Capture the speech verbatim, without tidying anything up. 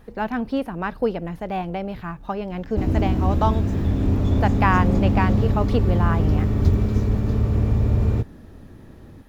แล้วทางพี่สามารถคุยกับนักแสดงได้ไหมคะเพราะอย่างนั้นคือนักแสดงเขาต้องจัดการในการที่เขาผิดเวลาอย่างเงี้ย